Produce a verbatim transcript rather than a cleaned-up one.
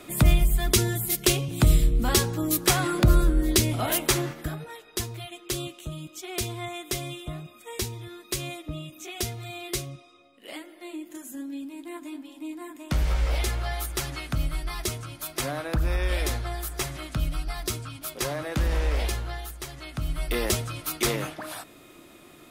रहने दे, रहने दे, yeah, yeah.